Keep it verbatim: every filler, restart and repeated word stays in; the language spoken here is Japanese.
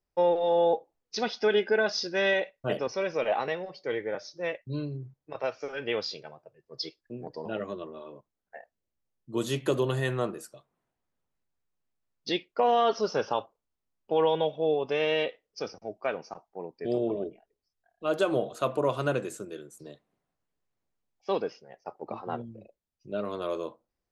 と、自分は一人暮らしで、はい。えっと、それぞれ姉も一人暮らしで、うん。またそれで両親がまた別の実うん、元の方に。なるほど、なるほど。はい。ご実家どの辺なんですか？実家はそうですね、札幌の方で、そうですね、北海道の札幌っていうところおおー。にあります。あ、じゃあもう札幌離れて住んでるんですね。そうですね、札幌から離れうん。て。なるほど、なるほど。